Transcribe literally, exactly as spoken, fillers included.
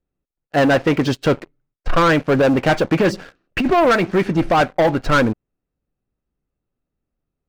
And I think it just took time for them to catch up because people are running three fifty-five all the time.